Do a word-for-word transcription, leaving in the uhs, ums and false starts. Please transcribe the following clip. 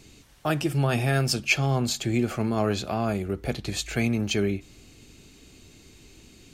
I give my hands a chance to heal from R S I, repetitive strain injury.